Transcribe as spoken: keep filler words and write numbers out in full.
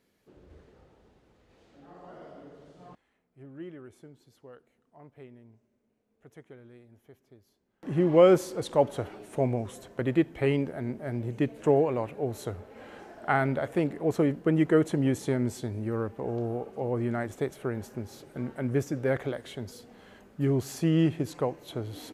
He really resumes his work on painting, particularly in the fifties. He was a sculptor foremost, but he did paint and, and he did draw a lot also. And I think also when you go to museums in Europe or, or the United States, for instance, and, and visit their collections, you'll see his sculptures